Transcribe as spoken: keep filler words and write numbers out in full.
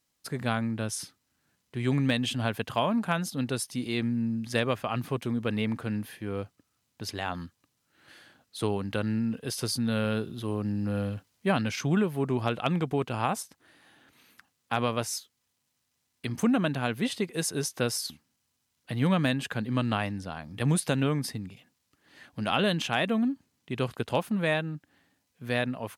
ausgegangen, dass du jungen Menschen halt vertrauen kannst und dass die eben selber Verantwortung übernehmen können für das Lernen. So, und dann ist das eine, so eine, ja, eine Schule, wo du halt Angebote hast. Aber was im fundamental wichtig ist, ist, dass ein junger Mensch kann immer Nein sagen. Der muss da nirgends hingehen. Und alle Entscheidungen, die dort getroffen werden, werden auf